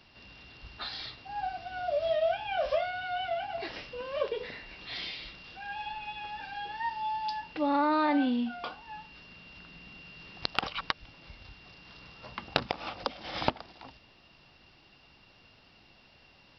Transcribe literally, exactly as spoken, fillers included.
Bonnie.